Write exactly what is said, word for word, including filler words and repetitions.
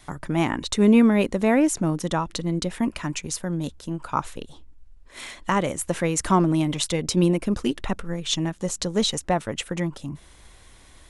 or command to enumerate the various modes adopted in different countries for making coffee. That is the phrase commonly understood to mean the complete preparation of this delicious beverage for drinking.